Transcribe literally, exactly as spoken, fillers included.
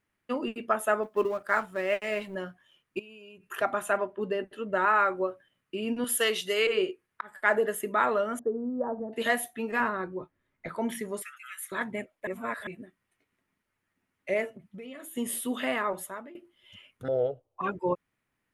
e passava por uma caverna e passava por dentro d'água. E no seis D a cadeira se balança e a gente respinga a água. É como se você estivesse lá dentro da caverna. É bem assim, surreal, sabe? É. Agora,